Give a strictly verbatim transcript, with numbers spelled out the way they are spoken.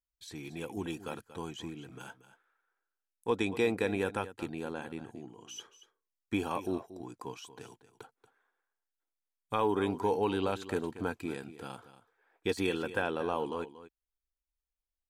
Siin ja uni karttoi silmää. Otin kenkäni ja takkini ja lähdin ulos. Piha uhkui kosteutta. Aurinko oli laskenut mäkien taa, ja siellä täällä lauloi